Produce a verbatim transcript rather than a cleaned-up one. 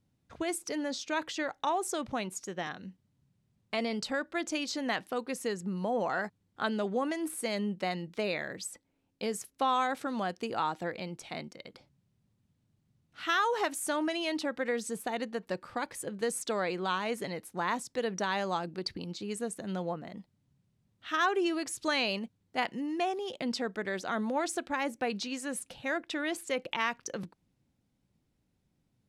twist in the structure also points to them. An interpretation that focuses more on the woman's sin than theirs is far from what the author intended. How have so many interpreters decided that the crux of this story lies in its last bit of dialogue between Jesus and the woman? How do you explain that many interpreters are more surprised by Jesus' characteristic act of